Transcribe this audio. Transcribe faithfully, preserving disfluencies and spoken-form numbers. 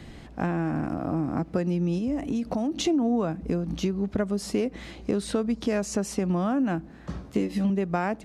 a, a pandemia e continua. Eu digo para você, eu soube que essa semana teve um debate